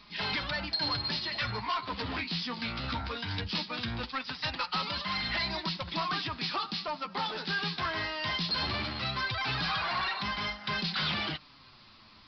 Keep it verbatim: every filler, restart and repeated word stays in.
Get ready for adventure and remarkable feats. You'll meet Coopers and Troopers, the Princess and the others. Hanging with the plumbers, you'll be hooked on the brothers to the bridge.